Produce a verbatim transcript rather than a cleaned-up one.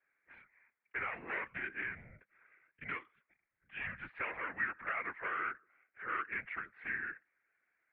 And I loved it, and, you know, you just tell her we were proud of her, her entrance here.